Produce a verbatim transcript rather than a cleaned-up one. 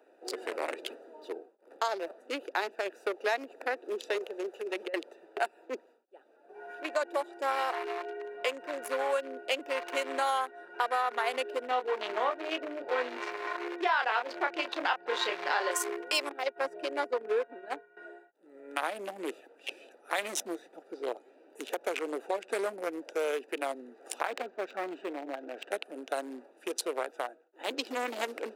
vielleicht so. Alle. Ich einfach so Kleinigkeit und schenke den Kindern Geld. Ja. Schwiegertochter, Enkelsohn, Enkelkinder, aber meine Kinder wohnen in Norwegen und ja, da habe ich das Paket schon abgeschickt, alles. Eben halt, was Kinder so mögen, ne? Nein, noch nicht. Eines muss ich noch besorgen. Ich habe da schon eine Vorstellung und äh, ich bin am Freitag wahrscheinlich hier nochmal in der Stadt und dann wird es soweit sein. Eigentlich nur ein Hemd und